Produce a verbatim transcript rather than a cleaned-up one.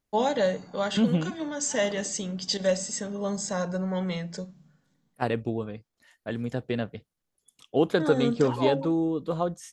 Agora, eu acho que eu nunca Uhum. vi uma série assim que tivesse sendo lançada no momento. Cara, é boa, velho. Vale muito a pena ver. Outra Ah, também que eu então vi é bom. do, do Round